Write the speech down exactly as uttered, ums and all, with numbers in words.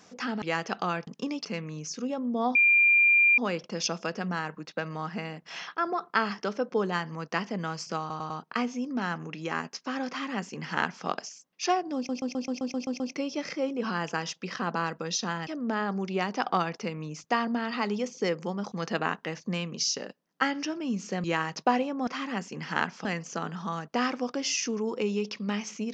تمامیت آرت اینه که تمیز روی ماه و اکتشافات مربوط به ماهه، اما اهداف بلند مدت ناسا از این مأموریت فراتر از این حرف هاست. شاید نکته‌ای که خیلی ها ازش بیخبر باشن که مأموریت آرتمیس در مرحله سوم متوقف نمیشه. انجام این مأموریت برای ما تر از این حرف انسان ها در واقع شروع یک مسیر